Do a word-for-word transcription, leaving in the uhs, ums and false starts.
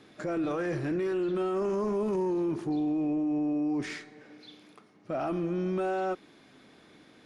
كالعهن المنفوش. فأما